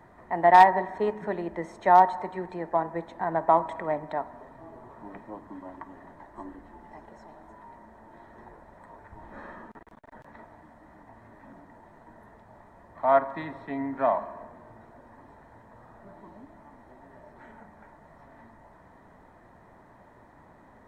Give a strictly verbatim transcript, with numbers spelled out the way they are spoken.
and that I will faithfully discharge the duty upon which I am about to enter. Thank you so much. Karti Singh Rao.